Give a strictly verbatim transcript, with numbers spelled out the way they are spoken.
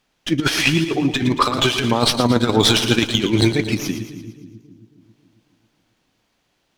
über viele undemokratische Maßnahmen der russischen Regierung hinweggesehen.